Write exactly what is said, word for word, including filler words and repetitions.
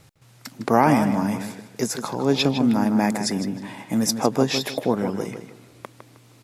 Bryan Life is a college alumni magazine and is published quarterly.